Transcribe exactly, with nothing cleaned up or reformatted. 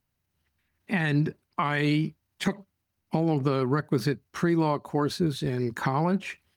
And I took all of the requisite pre-law courses in college.